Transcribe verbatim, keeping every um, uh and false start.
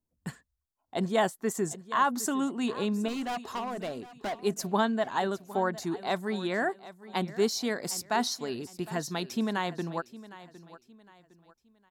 And yes, this is yes, absolutely this is a made-up holiday, made but it's one that I look forward to every year, and this year especially because my team and I have been working